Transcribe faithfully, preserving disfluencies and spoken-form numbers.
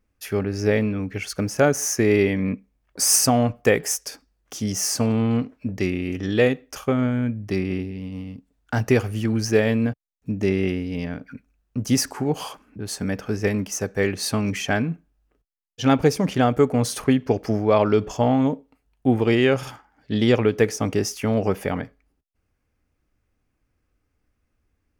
sur le zen ou quelque chose comme ça, c'est, mmh, cent textes qui sont des lettres, des interviews zen, des, heu, discours de ce maître zen qui s'appelle Songshan. J'ai l'impression qu'il a un peu construit pour pouvoir le prendre, ouvrir, lire le texte en question, refermer.